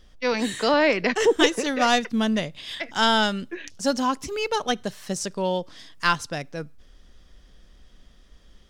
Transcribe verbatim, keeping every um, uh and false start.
Doing good. I survived Monday. Um, so talk to me about like the physical aspect of